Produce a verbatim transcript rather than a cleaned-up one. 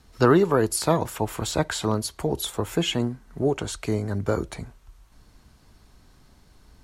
The river itself offers excellent spots for fishing, water skiing and boating.